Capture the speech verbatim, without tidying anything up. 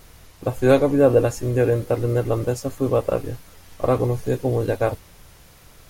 La ciudad capital de las Indias Orientales Neerlandesas fue Batavia, ahora conocida como Yakarta.